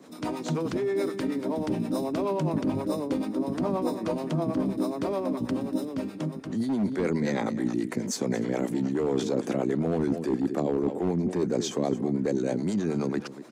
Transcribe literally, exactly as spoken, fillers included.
non so dirti no, no, no, no, no, no, no, no, no, no. Gli Impermeabili, canzone meravigliosa tra le molte di Paolo Conte dal suo album del millenovecento